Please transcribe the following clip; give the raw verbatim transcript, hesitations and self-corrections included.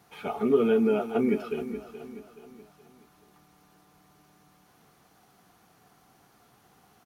für andere Länder angetreten.